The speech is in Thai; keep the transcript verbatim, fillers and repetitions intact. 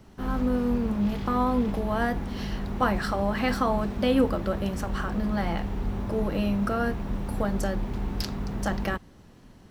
ถ้ามึงไม่ต้องกูว่าปล่อยเขาให้เขาได้อยู่กับตัวเองสักพักนึงแหละกูเองก็ควรจะจัดการ